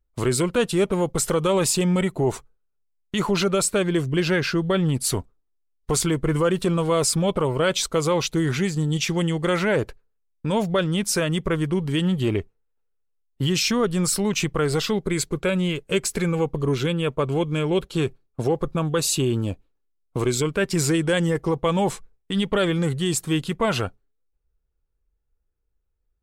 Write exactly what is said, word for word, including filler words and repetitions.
В результате этого пострадало семь моряков. Их уже доставили в ближайшую больницу. После предварительного осмотра врач сказал, что их жизни ничего не угрожает, но в больнице они проведут две недели. Еще один случай произошел при испытании экстренного погружения подводной лодки в опытном бассейне. В результате заедания клапанов и неправильных действий экипажа